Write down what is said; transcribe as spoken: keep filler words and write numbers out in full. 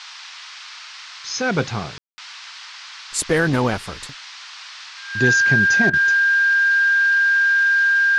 Sabotage. Spare no effort. Discontent.